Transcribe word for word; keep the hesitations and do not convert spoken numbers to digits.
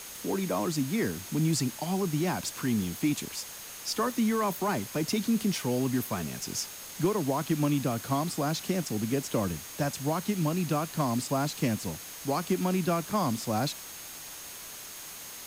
forty dollars a year when using all of the app's premium features. Start the year off right by taking control of your finances. Go to rocketmoney.com slash cancel to get started. That's rocketmoney.com slash cancel. rocketmoney.com slash